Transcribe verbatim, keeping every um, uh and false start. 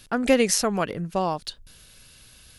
I'm getting somewhat involved.